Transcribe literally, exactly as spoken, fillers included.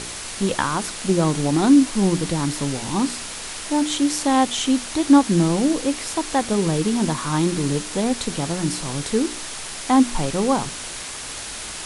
He asked the old woman who the damsel was, but she said she did not know, except that the lady and the hind lived there together in solitude, and paid her well.